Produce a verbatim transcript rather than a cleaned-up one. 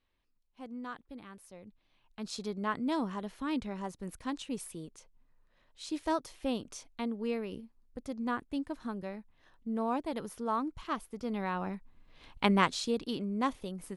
had not been answered, and she did not know how to find her husband's country seat. She felt faint and weary, but did not think of hunger, nor that it was long past the dinner hour, and that she had eaten nothing since